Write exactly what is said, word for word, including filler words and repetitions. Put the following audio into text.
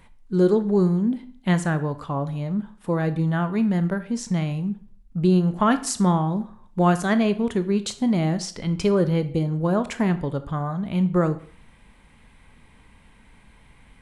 Little Wound, as I will call him, for I do not remember his name, being quite small, was unable to reach the nest until it had been well trampled upon and broken.